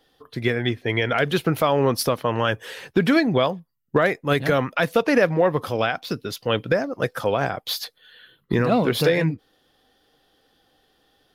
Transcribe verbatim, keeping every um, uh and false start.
to get anything in. I've just been following stuff online. They're doing well, right? Like, yeah. um, I thought they'd have more of a collapse at this point, but they haven't like collapsed. You know, no, they're staying.